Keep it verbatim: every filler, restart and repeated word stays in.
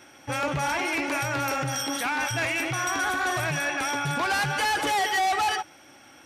by